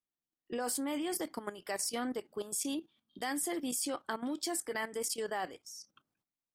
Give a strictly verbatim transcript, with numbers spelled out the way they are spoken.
Los medios de comunicación de Quincy dan servicio a muchas grandes ciudades.